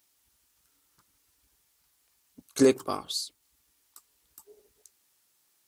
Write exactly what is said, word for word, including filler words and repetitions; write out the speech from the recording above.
click pause.